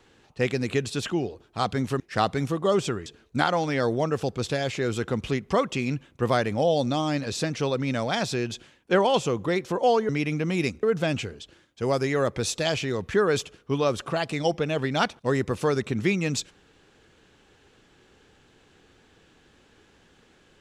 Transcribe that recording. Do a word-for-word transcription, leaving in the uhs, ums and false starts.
taking the kids to school, hopping for shopping for groceries. Not only are wonderful pistachios a complete protein, providing all nine essential amino acids, they're also great for all your meeting-to-meeting adventures. So whether you're a pistachio purist who loves cracking open every nut, or you prefer the convenience